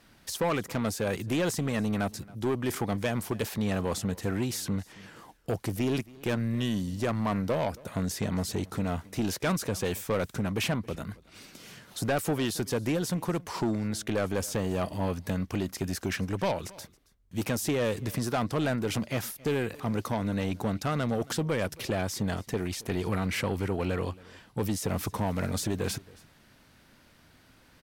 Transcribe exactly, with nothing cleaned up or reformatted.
Svarligt kan man säga, dels i meningen att då blir frågan vem får definiera vad som är terrorism och vilka nya mandat anser man sig kunna tillskanska sig för att kunna bekämpa den. Så där får vi så att säga dels en korruption, skulle jag vilja säga, av den politiska diskursen globalt. Vi kan se, det finns ett antal länder som efter amerikanerna i Guantanamo också börjat klä sina terrorister i orangea overaller och, och visa dem för kameran och så vidare.